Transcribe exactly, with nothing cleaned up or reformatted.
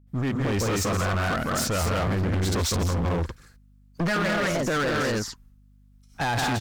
replace us on that front, so maybe there's still some hope. There is, there is. Ash,